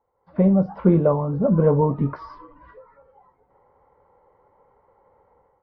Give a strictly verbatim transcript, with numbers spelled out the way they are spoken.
Famous three laws of robotics.